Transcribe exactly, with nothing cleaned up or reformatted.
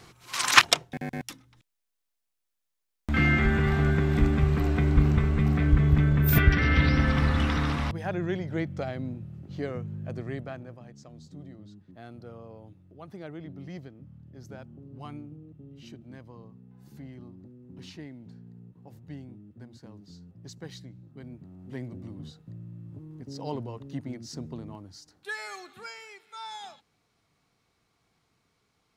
We had a really great time here at the Ray-Ban Never Hide Sound Studios. And uh, one thing I really believe in is that one should never feel ashamed of being themselves, especially when playing the blues. It's all about keeping it simple and honest. Two, three.